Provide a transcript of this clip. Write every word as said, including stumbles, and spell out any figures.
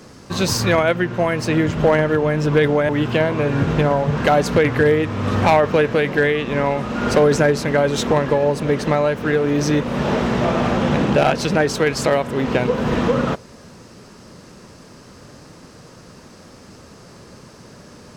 It's just, you know, every point's a huge point. Every win's a big win weekend, and, you know, guys played great. Power play played great. You know, it's always nice when guys are scoring goals. It makes my life real easy. And uh, it's just a nice way to start off the weekend.